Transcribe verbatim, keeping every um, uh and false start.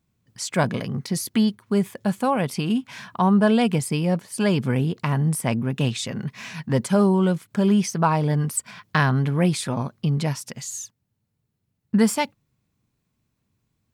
struggling to speak with authority on the legacy of slavery and segregation, the toll of police violence and racial injustice. The sec-